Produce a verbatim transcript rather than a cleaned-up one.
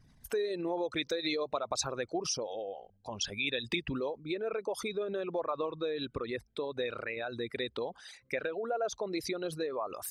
Este nuevo criterio para pasar de curso o conseguir el título viene recogido en el borrador del proyecto de Real Decreto que regula las condiciones de evaluación